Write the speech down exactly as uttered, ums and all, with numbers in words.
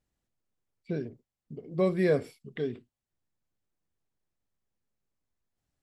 Sí, do- dos días, ok.